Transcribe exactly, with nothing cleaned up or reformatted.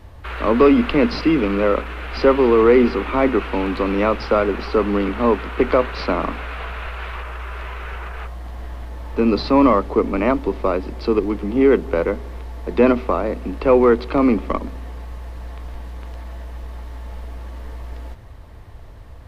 Although you can't see them, there are several arrays of hydrophones on the outside of the submarine hull to pick up sound. Then the sonar equipment amplifies it so that we can hear it better, identify it, and tell where it's coming from.